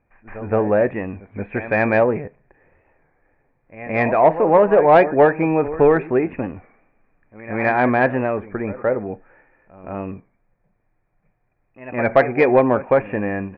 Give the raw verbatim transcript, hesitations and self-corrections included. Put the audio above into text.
the, the legend, Mister Sam Elliott. And, and also, what was it like working with Cloris Leachman? I mean, I, mean, I imagine that was pretty incredible. Um, and if, and if I could get one more question in,